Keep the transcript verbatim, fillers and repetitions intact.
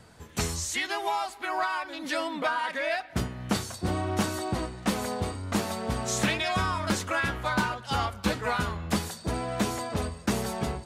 See the walls be rocking, jump back up.